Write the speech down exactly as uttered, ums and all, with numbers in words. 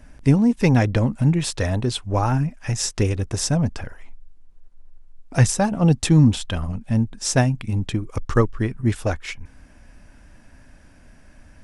The only thing I don't understand is why I stayed at the cemetery. I sat on a tombstone and sank into appropriate reflection.